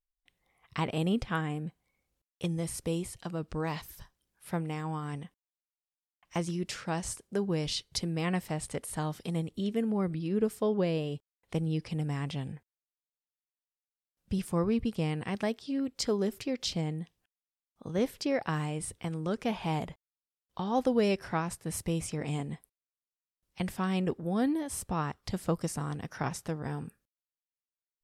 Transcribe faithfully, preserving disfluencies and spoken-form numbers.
At any time, in the space of a breath from now on, as you trust the wish to manifest itself in an even more beautiful way than you can imagine. Before we begin, I'd like you to lift your chin, lift your eyes, and look ahead all the way across the space you're in, and find one spot to focus on across the room.